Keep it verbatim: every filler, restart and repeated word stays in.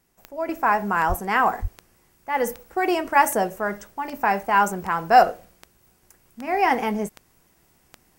forty-five miles an hour. That is pretty impressive for a twenty-five thousand pound boat. Marion and his